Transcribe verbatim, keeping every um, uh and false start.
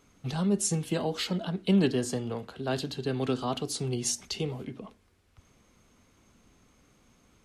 Damit sind wir auch schon am Ende der Sendung, leitete der Moderator zum nächsten Thema über.